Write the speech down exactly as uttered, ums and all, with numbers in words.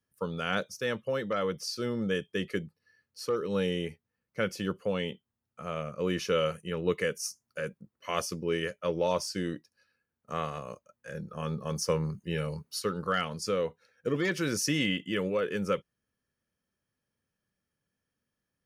from that standpoint, but I would assume that they could certainly, kind of to your point, uh, Alicia, you know, look at at possibly a lawsuit uh, and on on some, you know, certain grounds. So it'll be interesting to see, you know, what ends up